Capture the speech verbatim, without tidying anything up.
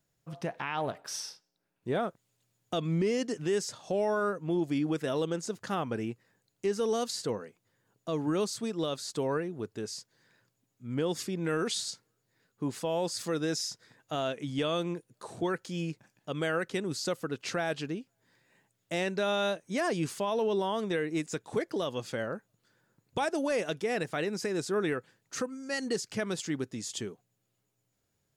to Alex. Yeah. Amid this horror movie with elements of comedy is a love story. A real sweet love story with this milfy nurse who falls for this uh, young, quirky American who suffered a tragedy. And uh, yeah, you follow along there. It's a quick love affair. By the way, again, if I didn't say this earlier, tremendous chemistry with these two.